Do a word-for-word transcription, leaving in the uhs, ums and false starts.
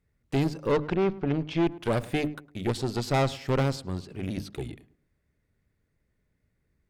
تہنٛز ٲخری فلم چھِ ٹریفک یۄس زٕ ساس شُراہ ہَس منٛز ریلیز گٔیہِ۔